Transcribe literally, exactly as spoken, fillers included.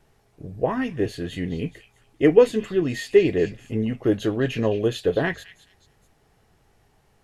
Why this is unique, it wasn't really stated in Euclid's original list of axes.